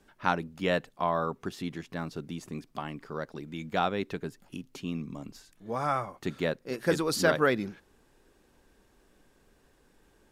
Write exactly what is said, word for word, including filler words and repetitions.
how to get our procedures down so these things bind correctly. The agave took us eighteen months. Wow. To get Because it, it was separating. Right.